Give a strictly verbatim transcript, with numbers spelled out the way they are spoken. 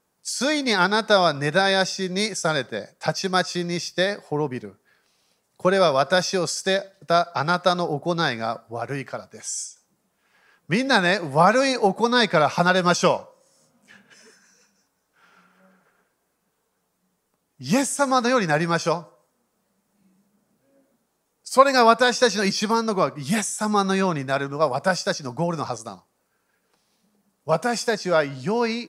ついにあなたは根絶やしにされて、たちまちにして滅びる。これは私を捨てたあなたの行いが悪いからです。みんなね、悪い行いから離れましょう。イエス様のようになりましょう。それが私たちの一番のゴール。イエス様のようになるのが私たちのゴールのはずなの。私たちは良い